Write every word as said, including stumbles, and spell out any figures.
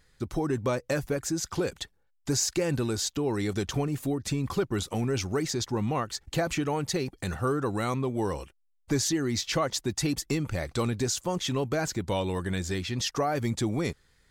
Supported by F X's Clipped, the scandalous story of the twenty fourteen Clippers owner's racist remarks captured on tape and heard around the world. The series charts the tape's impact on a dysfunctional basketball organization striving to win.